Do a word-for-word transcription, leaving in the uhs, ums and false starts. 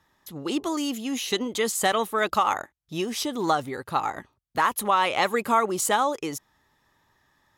We believe you shouldn't just settle for a car. You should love your car. That's why every car we sell is